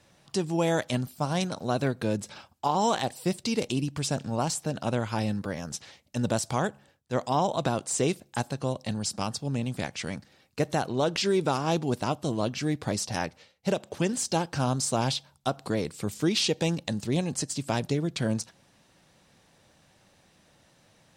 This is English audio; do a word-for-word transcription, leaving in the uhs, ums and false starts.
activewear and fine leather goods, all at fifty to eighty percent less than other high-end brands. And the best part? They're all about safe, ethical, and responsible manufacturing. Get that luxury vibe without the luxury price tag. Hit up quince.com slash upgrade for free shipping and three sixty-five day returns.